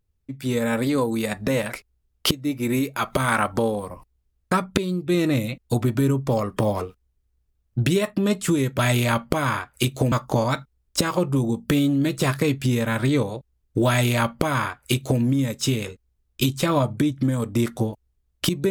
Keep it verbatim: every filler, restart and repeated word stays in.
pyera aryo wiye adek ki digri apar aboro. Ka piny bene obebedo pol pol. Byek me chwe pa i apar i kom akot chako duogo piny me chake i pyera aryo wa i apar i kom mia acel i cawa abic me odiko.